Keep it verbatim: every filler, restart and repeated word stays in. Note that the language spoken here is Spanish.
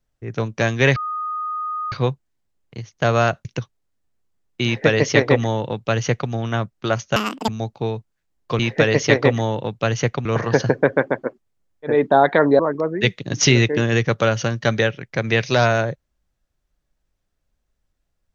eh, Don Cangrejo estaba y parecía como, o parecía como una plasta de moco con- y parecía como, o parecía como lo rosa. Que necesitaba cambiar algo así. De, sí, de, Ok. de caparazón, cambiar, cambiar la,